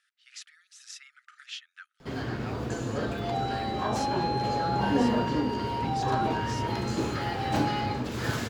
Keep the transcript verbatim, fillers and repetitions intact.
He experienced the same impression that one...